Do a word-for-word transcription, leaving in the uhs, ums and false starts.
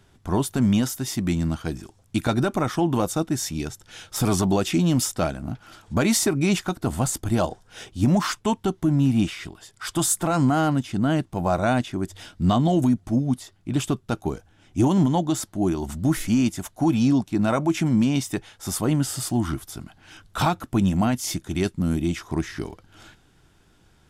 просто места себе не находил. И когда прошел двадцатый съезд с разоблачением Сталина, Борис Сергеевич как-то воспрял. Ему что-то померещилось, что страна начинает поворачивать на новый путь или что-то такое. И он много спорил в буфете, в курилке, на рабочем месте со своими сослуживцами. Как понимать секретную речь Хрущева?